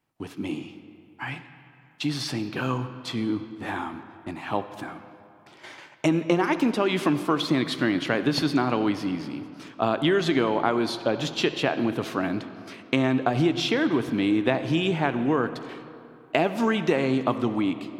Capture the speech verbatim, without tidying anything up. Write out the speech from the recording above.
with me, right? Jesus saying, go to them and help them. And, and I can tell you from firsthand experience, right, this is not always easy. Uh, years ago, I was uh, just chit-chatting with a friend, and uh, he had shared with me that he had worked every day of the week